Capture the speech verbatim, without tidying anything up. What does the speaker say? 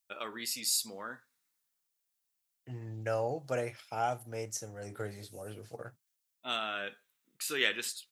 A Reese's s'more? No, but I have made some really crazy s'mores before. Uh, so yeah, just